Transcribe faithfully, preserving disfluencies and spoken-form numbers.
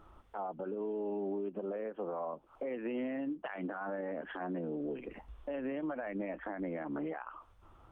အာဘလို့ဝေတယ်လဲဆိုတော့ဧည့်သည်တိုင်ထားတဲ့အခန်းတွေကိုဝေတယ်ဧည့်သည်မတိုင်တဲ့အခန်းတွေကမရ